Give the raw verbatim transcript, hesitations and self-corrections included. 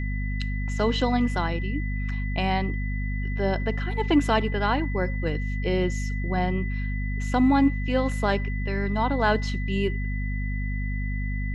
social anxiety. And the, the kind of anxiety that I work with is when someone feels like they're not allowed to be